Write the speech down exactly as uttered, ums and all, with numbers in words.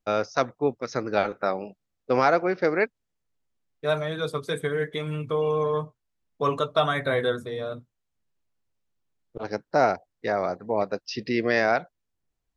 अ, सबको पसंद करता हूँ। तुम्हारा कोई फेवरेट? यार मेरी तो सबसे फेवरेट टीम तो कोलकाता नाइट राइडर्स है यार। कलकत्ता? क्या बात है, बहुत अच्छी टीम है यार।